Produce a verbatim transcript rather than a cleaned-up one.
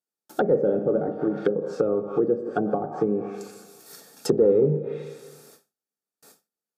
like I said, until they're actually built. So we're just unboxing today.